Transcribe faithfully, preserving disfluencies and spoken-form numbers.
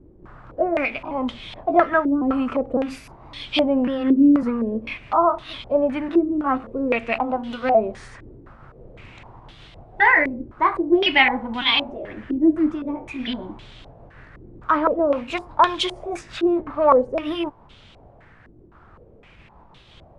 and I don't know why he kept on hitting me and abusing me. Oh, and he didn't give me my food at the end of the race. Third, that's way better than what I did. He doesn't do that to me. I don't know, just I'm just his cheap horse, and he